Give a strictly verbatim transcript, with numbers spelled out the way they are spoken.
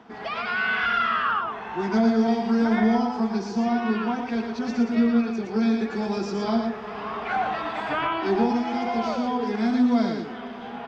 We know you're all real warm from the song. We might get just a few minutes of rain to cool us off. It won't affect the show in any way.